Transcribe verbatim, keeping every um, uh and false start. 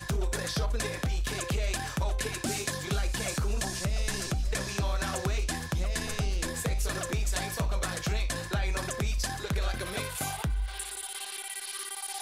Do a best shopping there, B K K. Okay, bitch, you like Cancun? Hey, then we on our way. Hey, sex on the beach, I ain't talking about a drink. Lying on the beach, looking like a mix.